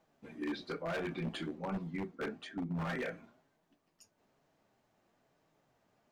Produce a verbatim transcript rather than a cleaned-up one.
is divided into one yup and two mayan.